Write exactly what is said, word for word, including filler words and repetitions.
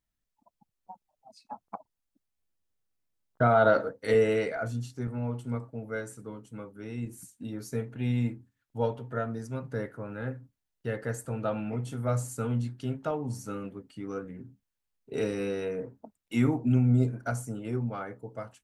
Cara, é, a gente teve uma última conversa da última vez e eu sempre volto para a mesma tecla, né? Que é a questão da motivação de quem está usando aquilo ali. É, eu, no, mi- assim, eu, Michael,